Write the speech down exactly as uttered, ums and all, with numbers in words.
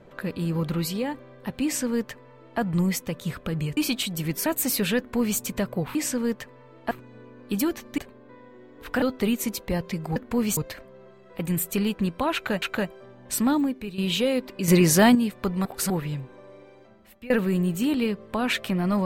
и его друзья описывает одну из таких побед. тысяча девятьсот сюжет повести таков. Описывает идет ты в тридцать пятый год. Повесть. одиннадцатилетний Пашка с мамой переезжают из Рязани в Подмосковье. В первые недели Пашки на новом